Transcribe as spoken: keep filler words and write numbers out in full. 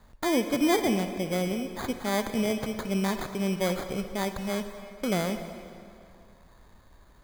Oh, good morning, Mister Williams, she called in answer to the masculine voice inside her. Hello.